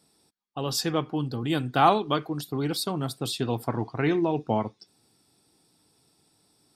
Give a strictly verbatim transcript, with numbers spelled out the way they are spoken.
A la seva punta oriental va construir-se una estació del ferrocarril del port.